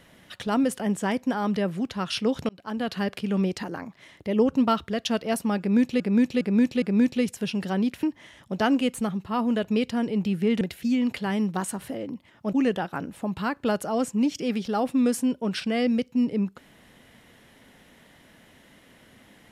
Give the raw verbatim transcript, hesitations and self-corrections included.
Klamm ist ein Seitenarm der Wutachschlucht und anderthalb Kilometer lang. Der Lotenbach plätschert erstmal gemütlich, gemütlich, gemütlich, gemütlich zwischen Graniten und dann geht's nach ein paar hundert Metern in die Wilde mit vielen kleinen Wasserfällen. Und Coole daran, vom Parkplatz aus nicht ewig laufen müssen und schnell mitten im